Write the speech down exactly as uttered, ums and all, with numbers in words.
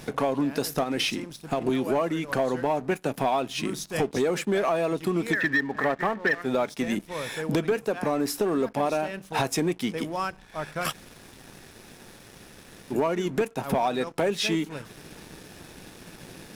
کارون تستانه شي. هغوی غواړي کاروبار بیرته فعال شي، خو په یو شمېر ایالتونو کې چې دیموکراتان په اقتدار کې دي د بیرته پرانیستلو لپاره هڅې نه کیږي. غواړي بیرته فعالیت پیل شي